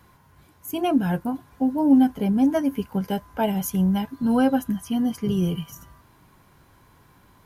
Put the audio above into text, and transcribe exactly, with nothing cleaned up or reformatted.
Sin embargo, hubo una tremenda dificultad para asignar nuevas naciones líderes.